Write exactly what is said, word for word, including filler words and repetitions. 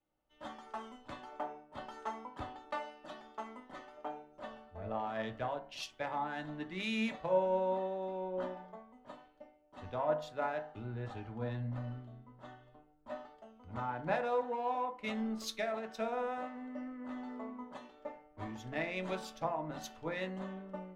Well, I dodged behind the depot to dodge that blizzard wind, and I met a walking skeleton whose name was Thomas Quinn.